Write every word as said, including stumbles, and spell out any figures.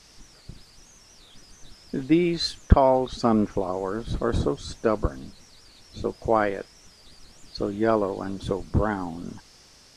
These tall sunflowers are so stubborn, so quiet, so yellow and so brown.